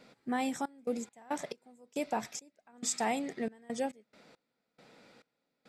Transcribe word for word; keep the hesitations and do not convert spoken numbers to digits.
Myron Bolitar est convoqué par Clip Arnstein, le manager des